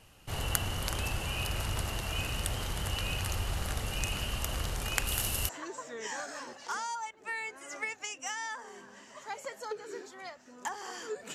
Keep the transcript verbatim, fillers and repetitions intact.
Oh, it burns! It's ripping! Oh. Press it so it doesn't drip. Uh.